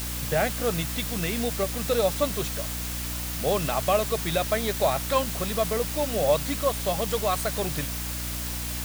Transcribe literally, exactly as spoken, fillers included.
Banker नीति को नहीं मु प्रकृत में असंतुष्ट। मो नाबालक पिला एक अकाउंट खोलिबा बेलको मु अधिक सहयोग आशा करुथिली।